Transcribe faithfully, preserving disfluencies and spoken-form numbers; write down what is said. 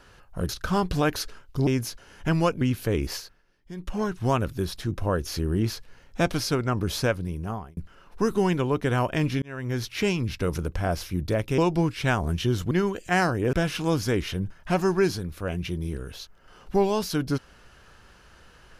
are complex glades and what we face. In part one of this two-part series, episode number seventy-nine, we're going to look at how engineering has changed over the past few decades. Global challenges with new area specialization have arisen for engineers. We'll also discuss